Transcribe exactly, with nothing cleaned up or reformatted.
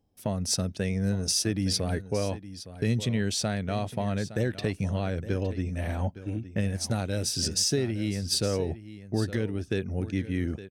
on something, and then the city's like, well, the engineers signed off on it, they're taking liability now, and it's not us as a city, and so we're good with it, and we'll give you